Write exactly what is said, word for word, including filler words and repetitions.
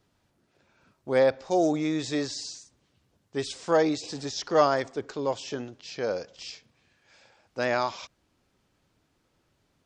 where Paul uses this phrase to describe the Colossian church. They are